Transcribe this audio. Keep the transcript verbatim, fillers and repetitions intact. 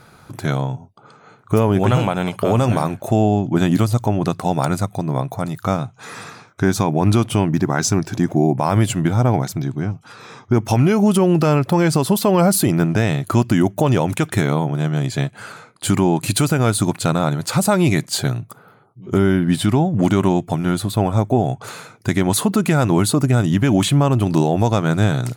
같아요. 그다음에 워낙 많으니까 워낙 네. 많고 왜냐 이런 사건보다 더 많은 사건도 많고 하니까 그래서 먼저 좀 미리 말씀을 드리고 마음의 준비를 하라고 말씀드리고요. 법률구조공단을 통해서 소송을 할 수 있는데 그것도 요건이 엄격해요. 뭐냐면 이제 주로 기초생활수급자나 아니면 차상위 계층을 위주로 무료로 법률 소송을 하고 되게 뭐 소득이 한 월 소득이 한 이백오십만 원 정도 넘어가면은